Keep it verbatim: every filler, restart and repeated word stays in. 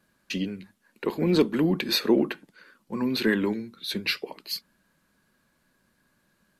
Doch unser Blut ist rot und unsere Lungen sind schwarz.